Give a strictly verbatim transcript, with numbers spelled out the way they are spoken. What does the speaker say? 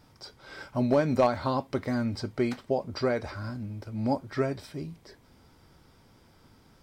And when thy heart began to beat, what dread hand and what dread feet?